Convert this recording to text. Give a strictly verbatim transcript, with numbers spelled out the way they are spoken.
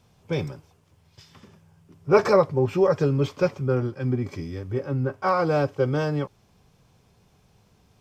payment. ذكرت موسوعة المستثمر الأمريكية بأن أعلى ثمانية